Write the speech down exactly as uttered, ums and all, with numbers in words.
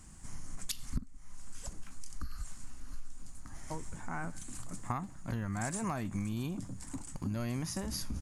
Oh, have. Huh? Imagine like me with no aim assist.